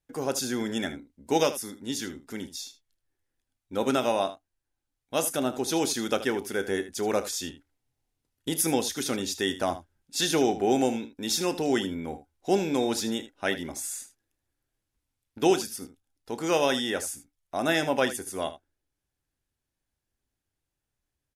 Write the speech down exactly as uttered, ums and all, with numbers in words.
ひゃくはちじゅうにねんごがつにじゅうくにち、信長はわずかな小召集だけを連れて上洛し、いつも宿所にしていた四条坊門西の当院の本能寺に入ります。同日、徳川家康穴山梅雪は